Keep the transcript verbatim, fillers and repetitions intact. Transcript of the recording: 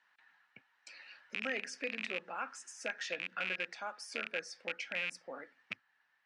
The legs fit into a box section under the top surface for transport.